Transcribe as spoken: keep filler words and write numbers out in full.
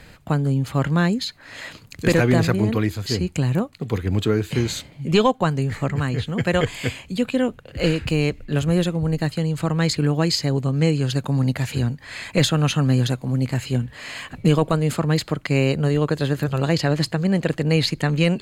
cuando informáis. Pero está bien también, esa puntualización. Sí, claro. Porque muchas veces... Digo cuando informáis, ¿no? Pero yo quiero eh, que los medios de comunicación informáis y luego hay pseudomedios de comunicación. Eso no son medios de comunicación. Digo cuando informáis porque no digo que otras veces no lo hagáis. A veces también entretenéis y también